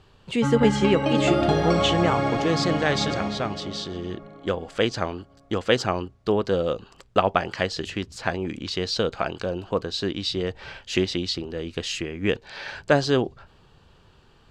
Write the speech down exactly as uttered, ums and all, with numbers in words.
聚思会其实有异曲同工之妙。我觉得现在市场上其实有非常有非常多的老板开始去参与一些社团跟或者是一些学习型的一个学院，但是